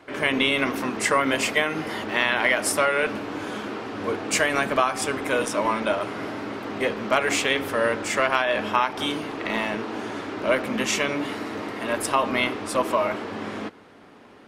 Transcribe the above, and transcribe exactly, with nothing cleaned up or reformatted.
Crandine, I'm from Troy, Michigan, and I got started with Train Like a Boxer because I wanted to get in better shape for Troy High hockey and better condition, and it's helped me so far.